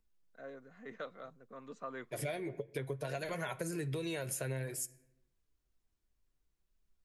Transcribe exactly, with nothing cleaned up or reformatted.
ايوه دي حقيقة فعلا، كنا ندوس عليكم. انت فاهم، كنت كنت غالبا هعتزل الدنيا لسنه